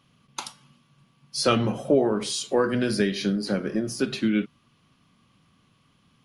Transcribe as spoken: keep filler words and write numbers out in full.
Some horse organizations have instituted